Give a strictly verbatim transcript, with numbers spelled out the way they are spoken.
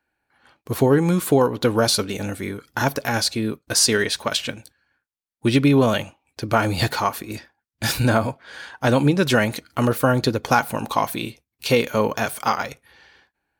Before we move forward with the rest of the interview, I have to ask you a serious question. Would you be willing to buy me a coffee? No, I don't mean the drink. I'm referring to the platform Ko-fi, K O F I.